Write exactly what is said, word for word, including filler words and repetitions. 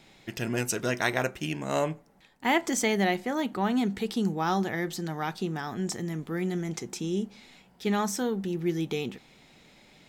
Every ten minutes, I'd be like, I gotta pee, Mom. I have to say that I feel like going and picking wild herbs in the Rocky Mountains and then brewing them into tea can also be really dangerous.